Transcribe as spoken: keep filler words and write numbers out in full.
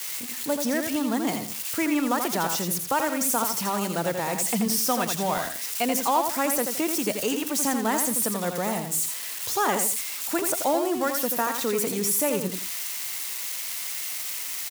Like European linen, premium luggage options, buttery soft Italian leather bags, and so much more. And it's all priced at fifty to eighty percent less than similar brands. Plus, Quince only works with factories that use safe